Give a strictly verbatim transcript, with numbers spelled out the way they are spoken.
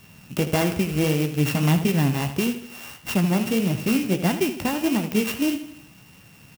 גדלתי ושמעתי ואמרתי שהמון שהם יפים, וגם בעיקר זה מרגיש לי